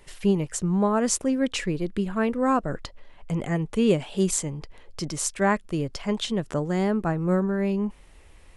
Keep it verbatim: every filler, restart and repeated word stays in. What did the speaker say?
Phoenix modestly retreated behind Robert, and Anthea hastened to distract the attention of the lamb by murmuring,